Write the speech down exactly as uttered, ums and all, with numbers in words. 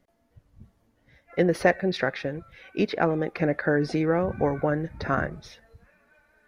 In the set construction, each element can occur zero or one times.